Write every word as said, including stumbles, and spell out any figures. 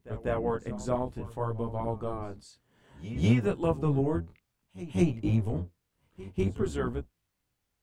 that thou art exalted far above all gods. Ye that love the Lord, hate evil. He preserveth